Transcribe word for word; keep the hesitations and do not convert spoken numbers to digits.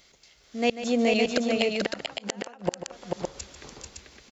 найди на ютуб